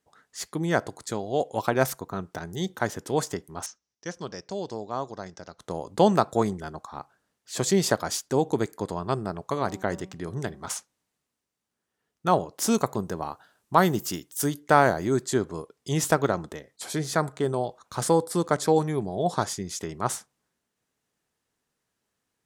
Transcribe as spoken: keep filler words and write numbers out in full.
仕組みや特徴を分かりやすく簡単に解説をしていきます。ですので、当動画をご覧いただくと、どんなコインなのか、初心者が知っておくべきことは何なのかが理解できるようになります。なお、通貨くんでは、毎日 Twitter や YouTube、Instagram で初心者向けの仮想通貨超入門を発信しています。